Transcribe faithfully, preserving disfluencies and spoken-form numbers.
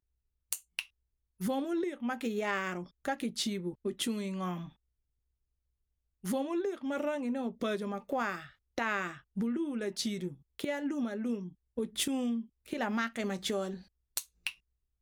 Bwom olik ma kiyaro ka kicibo ocung i ngom. Bwom olik ma rangine opaco makwar, tar, bulu lacido ki alum alum ocung ki lamake macol.